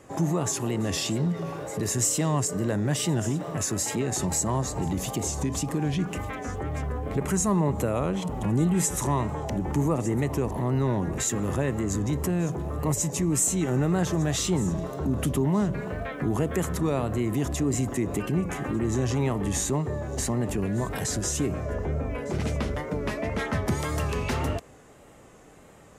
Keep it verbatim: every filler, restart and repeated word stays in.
Pouvoir sur les machines de sa science de la machinerie associée à son sens de l'efficacité psychologique. Le présent montage, en illustrant le pouvoir des metteurs en ondes sur le rêve des auditeurs, constitue aussi un hommage aux machines, ou tout au moins au répertoire des virtuosités techniques où les ingénieurs du son sont naturellement associés.